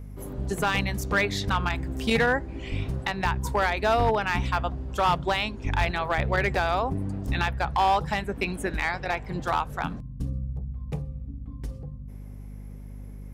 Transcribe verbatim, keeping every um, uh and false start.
design inspiration on my computer, and that's where I go when I have a draw blank. I know right where to go, and I've got all kinds of things in there that I can draw from.